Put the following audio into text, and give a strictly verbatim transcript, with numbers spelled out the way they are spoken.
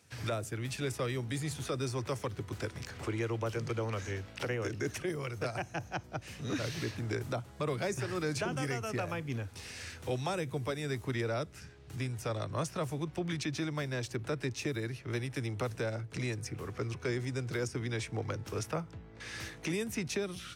Da, serviciile sau eu, business-ul s-a dezvoltat foarte puternic. Curierul bate întotdeauna de trei ori. De, de trei ori, da. Da, depinde. Da, mă rog, hai să nu ne ducem da, direcția. Da, da, da, mai bine. O mare companie de curierat din țara noastră a făcut publice cele mai neașteptate cereri venite din partea clienților, pentru că, evident, trebuia să vină și momentul ăsta. Clienții cer